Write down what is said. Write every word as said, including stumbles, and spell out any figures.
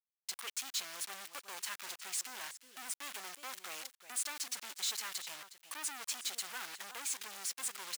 to quit teaching was when the football tackled a preschooler. He was big and in fourth grade and started to beat the shit out of him, causing the teacher to run and basically use physical